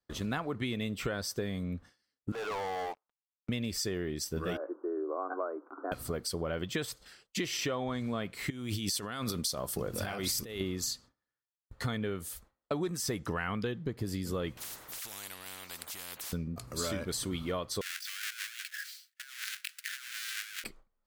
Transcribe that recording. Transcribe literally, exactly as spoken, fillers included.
And that would be an interesting little mini-series that right. they could do on like Netflix or whatever. Just just showing like who he surrounds himself with, Absolutely. how he stays kind of, I wouldn't say grounded because he's like flying around in jets and right. super sweet yachts.